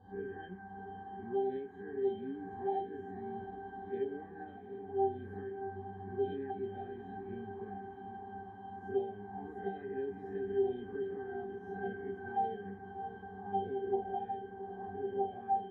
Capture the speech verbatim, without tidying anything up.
Make sure to use registry. Get it warmed up before you start looking at these values as being important. So, almost got like an O G sensor when you first start out. This is like three twenty or eight four five.